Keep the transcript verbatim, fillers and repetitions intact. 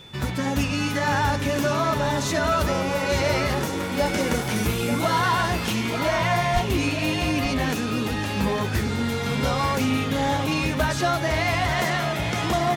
二人だけの場所でだけど君は綺麗になる僕のいない場所で